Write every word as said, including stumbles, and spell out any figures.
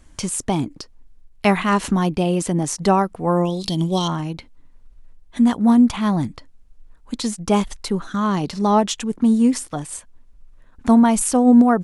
'tis spent, ere half my days in this dark world and wide, and that one talent, which is death to hide, lodged with me useless, though my soul more